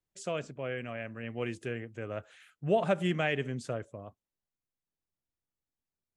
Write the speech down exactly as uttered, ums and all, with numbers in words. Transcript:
excited by Unai Emery and what he's doing at Villa. What have you made of him so far?